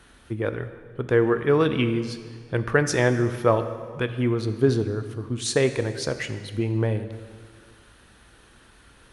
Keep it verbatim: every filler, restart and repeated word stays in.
together, but they were ill at ease, and Prince Andrew felt that he was a visitor for whose sake an exception was being made.